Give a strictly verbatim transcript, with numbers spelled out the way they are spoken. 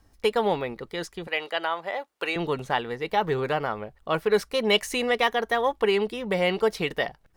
Take a moment, क्योंकि उसकी friend का नाम है प्रेम गोंसाल्विस, ये क्या बेहुदा नाम है। और फिर उसके नेक्स्ट सीन में क्या करता है, वो प्रेम की बहन को छेड़ता है।